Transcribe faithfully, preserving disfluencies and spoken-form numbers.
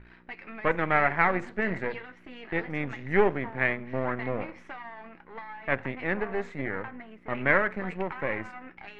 Like but no matter how he spends it, it means you'll be paying more and more. At the end of this year, Americans will face